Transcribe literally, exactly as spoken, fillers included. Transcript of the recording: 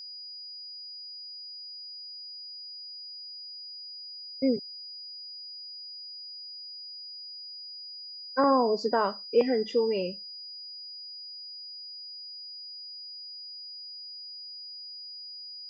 嗯，哦，我知道，也很出名。